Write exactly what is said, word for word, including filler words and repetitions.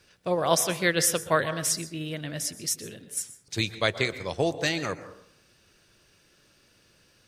But we're also here to support M S U B and M S U B students. So you can buy a ticket for the whole thing, or